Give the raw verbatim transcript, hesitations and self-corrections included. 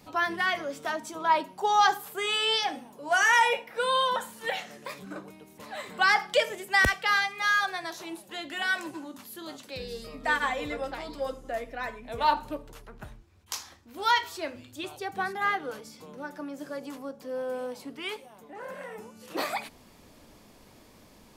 Понравилось? Ставьте лайкосы! Лайкосы! Подписывайтесь на канал, на наш инстаграм, вот ссылочкой. Да, или вот тут вот на экране. В общем, если тебе понравилось, давай ко мне заходи вот э, сюда.